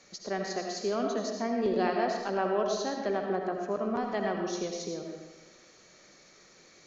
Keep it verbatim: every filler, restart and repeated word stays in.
Les transaccions estan lligades a la borsa de la plataforma de negociació.